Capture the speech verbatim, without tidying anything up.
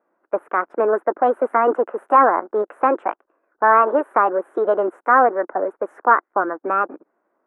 The Scotchman was the place assigned to Costella, the eccentric, while at his side was seated in stolid repose the squat form of Madden.